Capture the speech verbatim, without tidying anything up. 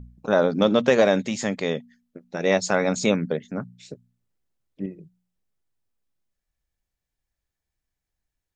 Claro, no, no te garantizan que las tareas salgan siempre, ¿no? Sí.